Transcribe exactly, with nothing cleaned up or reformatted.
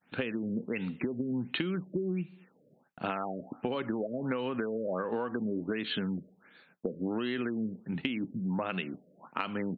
participating in Giving Tuesday. Uh, boy, do I know there are organizations that really need money. I mean,